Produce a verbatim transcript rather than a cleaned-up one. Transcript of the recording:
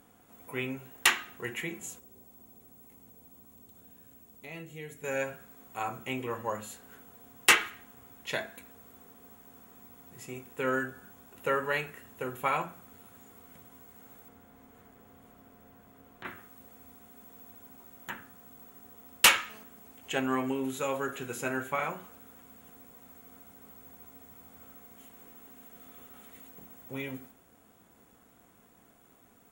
green retreats. And here's the um, angler horse. Check. You see, third, third rank, third file. General moves over to the center file. We